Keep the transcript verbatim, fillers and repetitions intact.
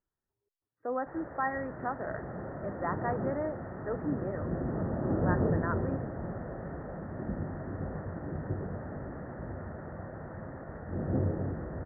So let's inspire each other. If that guy did it, so can you. Last but not least,